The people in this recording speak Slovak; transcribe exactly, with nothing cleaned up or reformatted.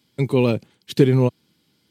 kole štyri nula.